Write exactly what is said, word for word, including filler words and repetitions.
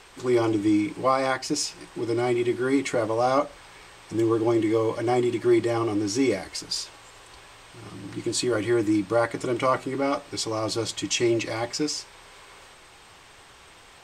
onto the y-axis with a ninety degree, travel out, and then we're going to go a ninety degree down on the z-axis. Um, you can see right here the bracket that I'm talking about. This allows us to change axis.